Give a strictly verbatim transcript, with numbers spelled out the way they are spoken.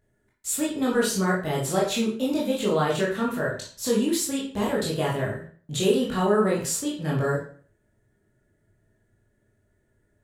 Sleep Number smart beds let you individualize your comfort, so you sleep better together. J D Power ranks Sleep Number